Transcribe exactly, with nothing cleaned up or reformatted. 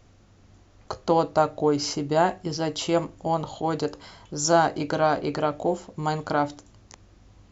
кто такой себя и зачем он ходит за игра игроков minecraft